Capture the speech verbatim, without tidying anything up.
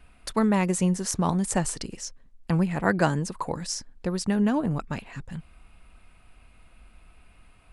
were magazines of small necessities, and we had our guns, of course. There was no knowing what might happen.